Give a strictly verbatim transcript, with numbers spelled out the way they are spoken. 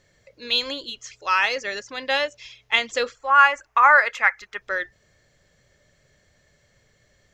mainly eats flies, or this one does, and so flies are attracted to bird